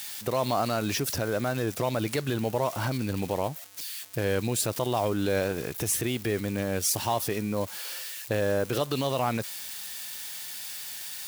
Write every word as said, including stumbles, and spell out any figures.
دراما أنا اللي شفتها للأمانة الدراما اللي قبل المباراة أهم من المباراة. موسى طلعوا التسريبة من الصحافة إنه بغض النظر عن